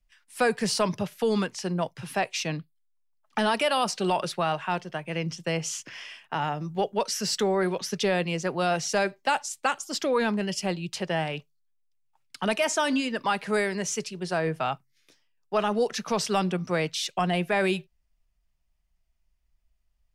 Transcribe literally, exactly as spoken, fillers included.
focus on performance and not perfection. And I get asked a lot as well, how did I get into this? Um, what, what's the story? What's the journey, as it were? So that's that's the story I'm going to tell you today. And I guess I knew that my career in the city was over when I walked across London Bridge on a very